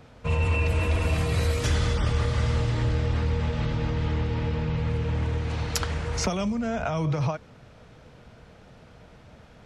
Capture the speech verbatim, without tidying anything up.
سلامونه او د